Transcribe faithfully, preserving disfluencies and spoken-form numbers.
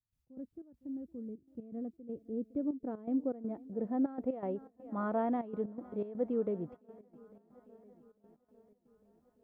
കുറച്ചു വർഷങ്ങൾക്കുള്ളിൽ കേരളത്തിലെ ഏറ്റവും പ്രായം കുറഞ്ഞ ഗൃഹനാഥയായി മാറാനായിരുന്നു രേവതിയുടെ വിധി.